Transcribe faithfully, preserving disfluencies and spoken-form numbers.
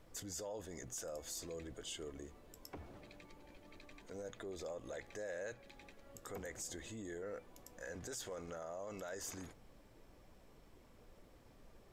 It's resolving itself slowly but surely. And that goes out like that, connects to here, and this one now nicely